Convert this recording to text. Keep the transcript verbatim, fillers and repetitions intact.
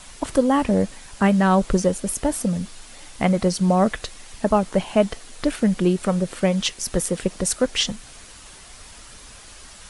Of the latter, I now possess a specimen, and it is marked about the head differently from the French specific description.